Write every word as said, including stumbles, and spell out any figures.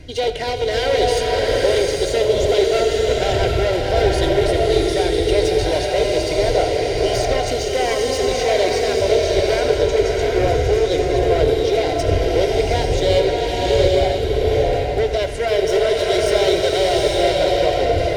D J Calvin Harris, according to the Sun newspaper, the pair have grown close in recent weeks after jetting to Las Vegas together. The Scottish star recently shared a snap on Instagram of the twenty-two-year-old boarding his private jet with the caption, "You again," with their friends allegedly saying that they are the perfect couple.